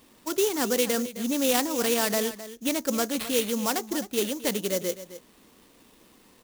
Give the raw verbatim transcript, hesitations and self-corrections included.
புதிய நபரிடம் இனிமையான உரையாடல் எனக்கு மகிழ்ச்சியையும் மன திருப்தியையும் தருகிறது.